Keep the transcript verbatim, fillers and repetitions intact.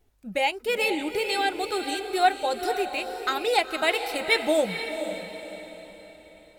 ব্যাঙ্কের এই লুটে নেওয়ার মতো ঋণ দেওয়ার পদ্ধতিতে আমি একেবারে ক্ষেপে ব্যোম!